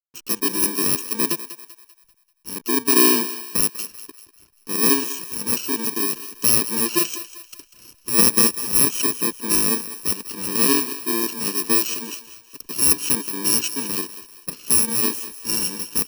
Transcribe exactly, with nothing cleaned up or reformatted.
to believe in it. I do believe that there is an affirmative diagnosis, however, I also think now that it can erode those motivations without something masculine, affirmative and